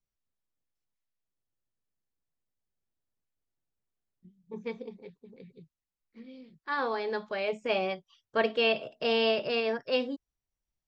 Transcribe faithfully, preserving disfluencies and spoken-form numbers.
Ah, bueno, puede ser, porque eh, eh, es